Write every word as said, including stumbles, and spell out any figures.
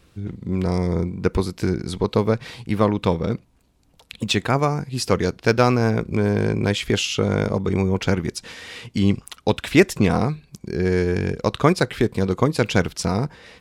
na depozyty złotowe i walutowe. I ciekawa historia, te dane najświeższe obejmują czerwiec. I od kwietnia, od końca kwietnia do końca czerwca